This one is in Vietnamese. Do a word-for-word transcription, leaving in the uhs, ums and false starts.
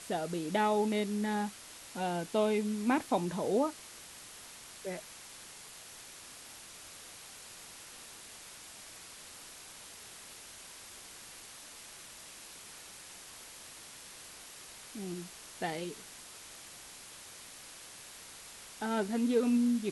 sợ bị đau nên uh, uh, tôi mát phòng thủ á. Dạ. Ừ, tại uh, Thanh Dương Việt